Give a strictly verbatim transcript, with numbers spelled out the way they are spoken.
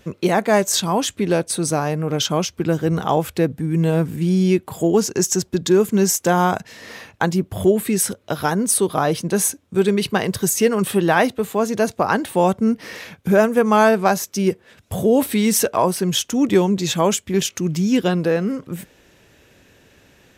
Ehrgeiz, Schauspieler zu sein oder Schauspielerin auf der Bühne? Wie groß ist das Bedürfnis, da an die Profis ranzureichen? Das würde mich mal interessieren. Und vielleicht, bevor Sie das beantworten, hören wir mal, was die Profis aus dem Studium, die Schauspielstudierenden,